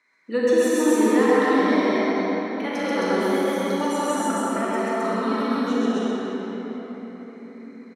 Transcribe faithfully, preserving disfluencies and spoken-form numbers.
Lotissement César Kirchberg, quatre-vingt-dix-sept trois cent cinquante-quatre Remire-Courchevel.